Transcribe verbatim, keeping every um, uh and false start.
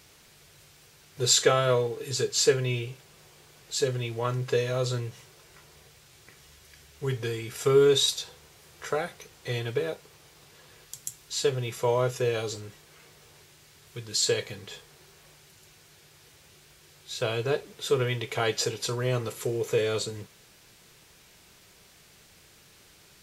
the scale is at seventy, seventy-one thousand with the first track and about seventy-five thousand with the second. So that sort of indicates that it's around the four thousand